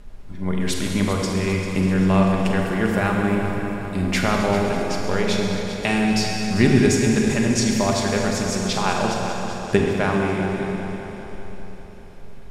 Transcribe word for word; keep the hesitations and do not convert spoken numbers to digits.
in what you're speaking about today, in your love and care for your family, in travel and exploration, and really this independence you fostered ever since a child that your family